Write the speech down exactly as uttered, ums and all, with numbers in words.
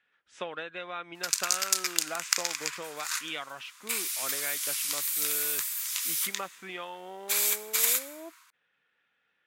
それでは皆さん、ラストご唱和よろしくお願いいたします。いきますよー。